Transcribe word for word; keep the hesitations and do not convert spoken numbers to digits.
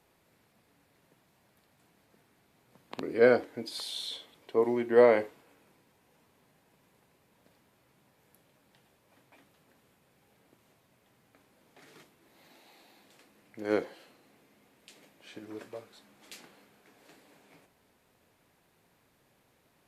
But yeah, it's totally dry. Yeah. Shitty little box.